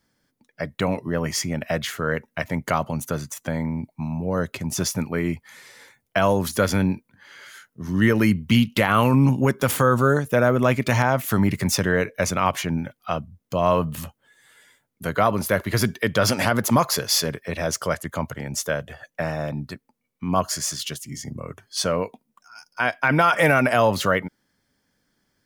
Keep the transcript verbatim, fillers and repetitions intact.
I don't really see an edge for it. I think Goblins does its thing more consistently. Elves doesn't really beat down with the fervor that I would like it to have for me to consider it as an option above the Goblins deck, because it, it doesn't have its Muxus. It, it has Collected Company instead. And Muxus is just easy mode. So I, I'm not in on Elves right now.